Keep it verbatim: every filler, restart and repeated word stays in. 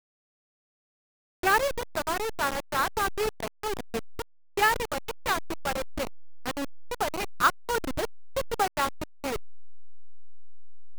જ્યારે હું સવારે સાડા ચાર વાગે બેઠો ત્યારે મને ચાંદુ પડે છે અને મને આખો દિવસ સૂચવટ રાખે છે.